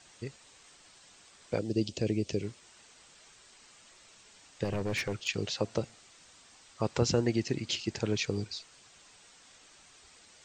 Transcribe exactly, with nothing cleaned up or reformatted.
Ben bir de gitarı getiririm. Beraber şarkı çalarız. Hatta hatta sen de getir, iki gitarla çalarız.